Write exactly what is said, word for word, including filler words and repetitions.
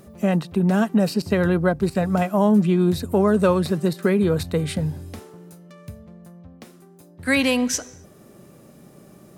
and do not necessarily represent my own views or those of this radio station. Greetings.